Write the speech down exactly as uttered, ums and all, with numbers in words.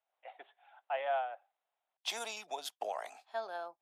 I, uh... Judy was boring. Hello.